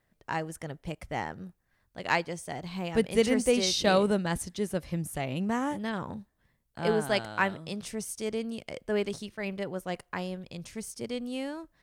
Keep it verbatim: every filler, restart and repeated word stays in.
I was going to pick them. Like, I just said, hey, I'm but interested. But didn't they show in- the messages of him saying that? No. Uh. It was like, I'm interested in you. The way that he framed it was like, I am interested in you.